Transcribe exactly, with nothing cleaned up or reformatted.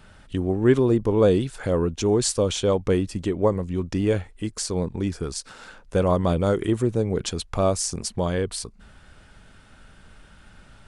You will readily believe how rejoiced I shall be to get one of your dear, excellent letters, that I may know everything which has passed since my absence.